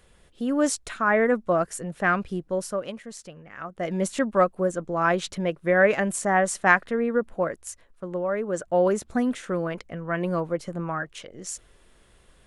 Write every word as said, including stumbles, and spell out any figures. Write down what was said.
He was tired of books and found people so interesting now that Mister Brooke was obliged to make very unsatisfactory reports, for Laurie was always playing truant and running over to the marches.